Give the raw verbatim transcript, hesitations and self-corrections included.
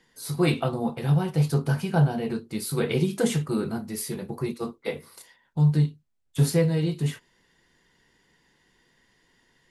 すごい、あの、選ばれた人だけがなれるっていう、すごいエリート職なんですよね、僕にとって。本当に、女性のエリート職